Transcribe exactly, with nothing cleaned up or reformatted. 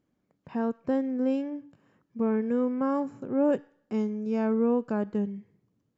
Pelton Link Bournemouth Road and Yarrow Garden